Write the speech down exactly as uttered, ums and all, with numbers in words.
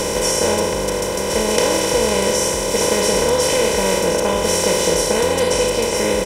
So then the other thing is, is there's an illustrated guide with all the stitches, but I'm going to take you through